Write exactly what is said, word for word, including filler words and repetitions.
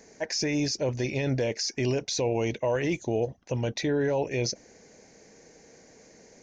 axes of the index ellipsoid are equal, the material is